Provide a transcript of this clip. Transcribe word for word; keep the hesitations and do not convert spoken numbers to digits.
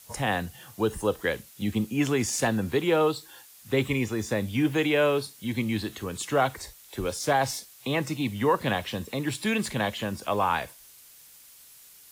ten with Flipgrid. You can easily send them videos. They can easily send you videos. You can use it to instruct, to assess, and to keep your connections and your students' connections alive.